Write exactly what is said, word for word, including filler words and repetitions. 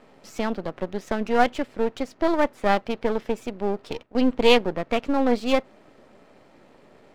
cento da produção de hortifrutis pelo WhatsApp e pelo Facebook. O emprego da tecnologia